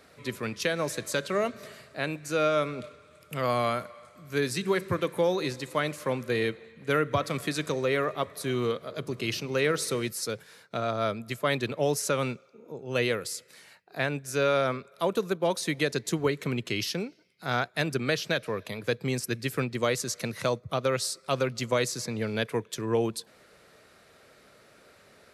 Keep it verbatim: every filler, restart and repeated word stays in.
different channels, et cetera. And um, uh, the Z-Wave protocol is defined from the very bottom physical layer up to application layer, so it's uh, uh, defined in all seven layers. And um, out of the box, you get a two-way communication uh, and the mesh networking. That means that different devices can help others, other devices in your network to route